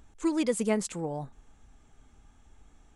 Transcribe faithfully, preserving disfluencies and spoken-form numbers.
Truly does against rule.